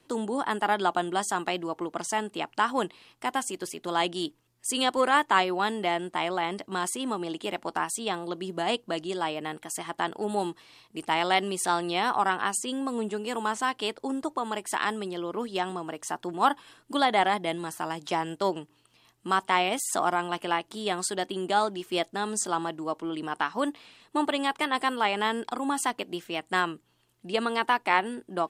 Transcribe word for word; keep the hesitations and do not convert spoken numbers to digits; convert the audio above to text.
tumbuh antara delapan belas sampai dua puluh persen tiap tahun, kata situs itu lagi. Singapura, Taiwan, dan Thailand masih memiliki reputasi yang lebih baik bagi layanan kesehatan umum. Di Thailand misalnya, orang asing mengunjungi rumah sakit untuk pemeriksaan menyeluruh yang memeriksa tumor, gula darah, dan masalah jantung. Matthias, seorang laki-laki yang sudah tinggal di Vietnam selama dua puluh lima tahun, memperingatkan akan layanan rumah sakit di Vietnam. Dia mengatakan, dokter